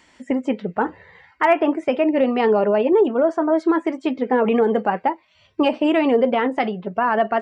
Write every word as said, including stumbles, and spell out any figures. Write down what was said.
சிரிச்சிட்டு இருப்பான். அதே டைமுக்கு செகண்ட் ஹீரோயினுமே அங்கே வருவா. என்ன இவ்வளோ சந்தோஷமாக சிரிச்சிட்டு இருக்கான் அப்படின்னு வந்து பார்த்தா இங்கே ஹீரோயின் வந்து டான்ஸ் ஆடிக்கிட்டு இருப்பா. அதை பார்த்து